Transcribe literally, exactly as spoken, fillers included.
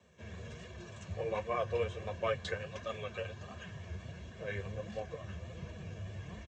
Ollaan vähän toisella paikkeilla tällä kertaa. Ei ole mukana.